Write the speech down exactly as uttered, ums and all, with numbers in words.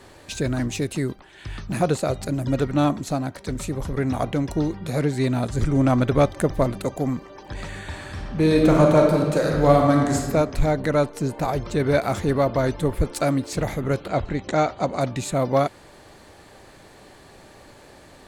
اشتينا مشيتيو نحد ساعة أن مدبنا مسانا كتمشي بخبرنا عدمكو دحر زينا زهلونا مدبات كفالتكم بتخطات التعلوى منقستات هاقرات تعجب أخيبا بايتو فتسامي تسرح حبرة أفريقيا أب أديس أبابا